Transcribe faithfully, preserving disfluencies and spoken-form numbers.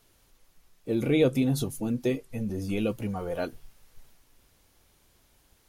El río tiene su fuente en deshielo primaveral.